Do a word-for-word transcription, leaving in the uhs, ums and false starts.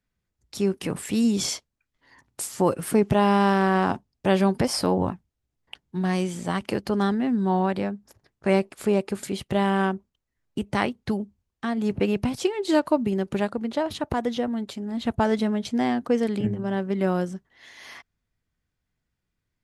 que o que eu fiz foi, foi pra, pra João Pessoa. Mas a que eu tô na memória foi a, foi a que eu fiz pra Itaitu. Ali, eu peguei pertinho de Jacobina. Por Jacobina já é Chapada Diamantina, né? Chapada Diamantina é uma coisa linda, e Uhum. maravilhosa.